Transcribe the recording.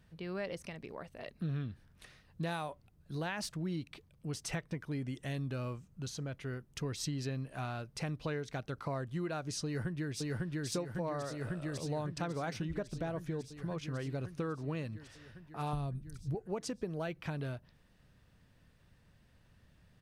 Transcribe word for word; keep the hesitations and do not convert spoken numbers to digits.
do it, it's going to be worth it. Mm-hmm. Now, last week was technically the end of the Symetra Tour season. Uh, Ten players got their card. You had obviously earned yours. You earned yours so you far. Yours, you earned yours a long time ago. Actually, you got the Battlefield promotion, right? You got a third win. Um, what's it been like, kind of